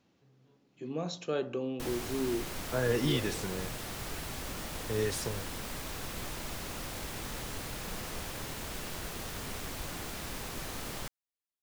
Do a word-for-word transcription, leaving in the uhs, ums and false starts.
You must try Dongozu えー、いいですね。えー、そう。